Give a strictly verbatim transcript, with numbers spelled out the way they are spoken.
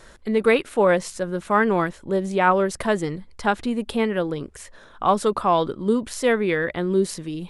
In the great forests of the far north lives Yowler's cousin, Tufty the Canada lynx, also called Loup cervier and lucivee.